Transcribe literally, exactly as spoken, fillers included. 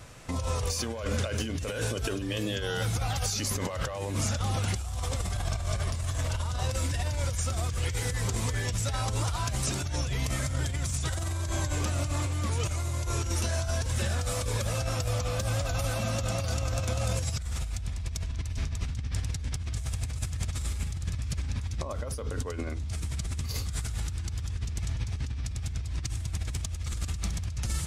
Всего один трек, но тем не менее с чистым вокалом. А, оказывается, прикольная.